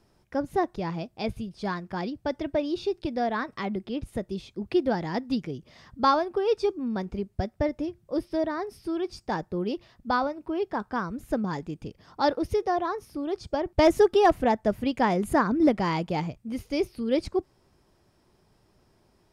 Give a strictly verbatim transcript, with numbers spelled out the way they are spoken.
कब्जा किया है, ऐसी जानकारी पत्र परिषद के दौरान एडवोकेट सतीश उके द्वारा दी गई। बावनकुळे जब मंत्री पद पर थे उस दौरान सूरज तातोड़े बावनकुळे का काम संभालते थे और उसी दौरान सूरज पर पैसों की अफरा तफरी का इल्जाम लगाया गया है, जिससे सूरज को